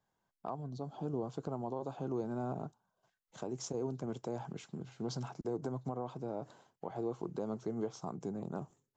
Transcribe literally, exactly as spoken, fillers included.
اه ما النظام حلو على فكرة، الموضوع ده حلو يعني. انا يخليك سايق وانت مرتاح، مش مش مثلا هتلاقي قدامك مرة واحدة واحد واقف قدامك زي ما بيحصل عندنا هنا.